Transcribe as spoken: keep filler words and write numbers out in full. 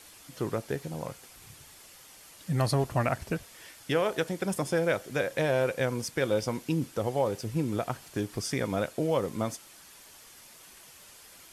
tror du att det kan ha varit? Är det någon som fortfarande är aktiv? Ja, jag tänkte nästan säga det. Det är en spelare som inte har varit så himla aktiv på senare år, men